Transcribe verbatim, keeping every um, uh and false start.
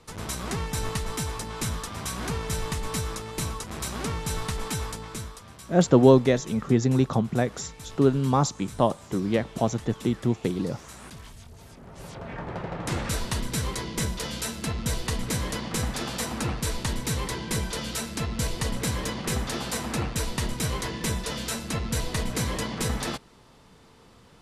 As the world gets increasingly complex, students must be taught to react positively to failure.